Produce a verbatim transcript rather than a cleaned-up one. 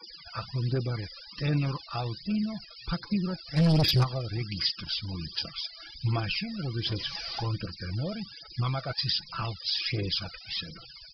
აქვემდებარება ტენორ ალტინო, ფაქტიურად ტენორის მაღალ რეგისტრს მოიცავს. მაშინ, როდესაც კონტრტენორი მამაკაცის ალტს შეესატყვისება.